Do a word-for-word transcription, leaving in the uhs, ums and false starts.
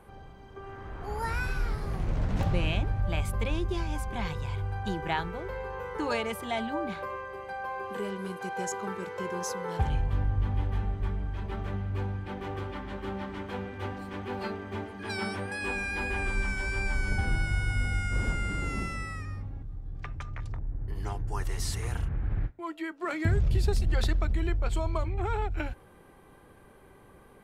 ¡Wow! ¿Ven? La estrella es Briar. Y Bramble, tú eres la luna. Realmente te has convertido en su madre. No puede ser. Oye, Briar, quizás ella sepa qué le pasó a mamá.